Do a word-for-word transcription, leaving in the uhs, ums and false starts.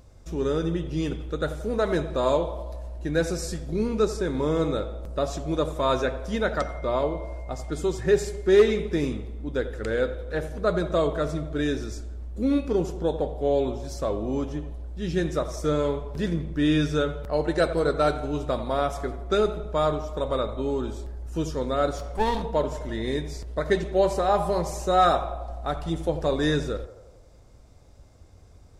mensurando e medindo. Portanto, é fundamental que nessa segunda semana da segunda fase aqui na capital, as pessoas respeitem o decreto. É fundamental que as empresas cumpram os protocolos de saúde, de higienização, de limpeza, a obrigatoriedade do uso da máscara, tanto para os trabalhadores, funcionários, como para os clientes, para que a gente possa avançar aqui em Fortaleza